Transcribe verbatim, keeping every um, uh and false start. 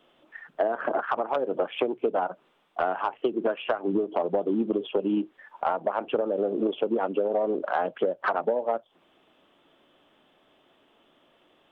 خبرهای را داشتیم که در هفته گذشته حدود طالبان ای ولسوالی و همچنان ولسوالی همجواران که قره‌باغ است